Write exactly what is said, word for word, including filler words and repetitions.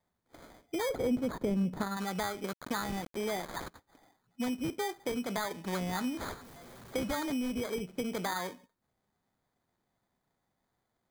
Not interesting, Tom, about your client is, when people think about brands, they don't immediately think about